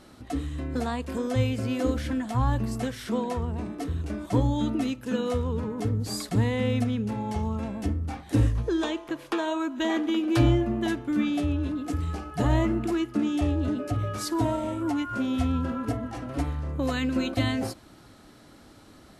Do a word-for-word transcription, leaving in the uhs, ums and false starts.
Like a lazy ocean hugs the shore, hold me close, sway me more. Like a flower bending in the breeze, bend with me, sway with me. When we dance